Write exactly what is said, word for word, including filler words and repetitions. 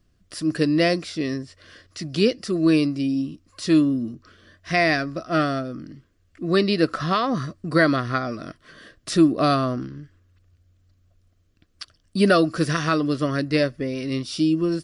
some connections to get to Wendy, to have um, Wendy to call Grandma Holla to, um, you know, because Holla was on her deathbed and she was